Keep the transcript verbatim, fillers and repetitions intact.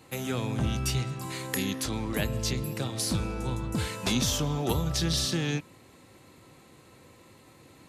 有一天你突然间告诉我，你说我只是